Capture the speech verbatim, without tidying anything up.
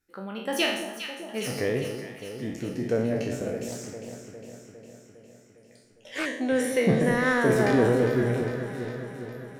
Comunicaciones. Ok. ¿Y tú, Titania, qué sabes? No sé nada.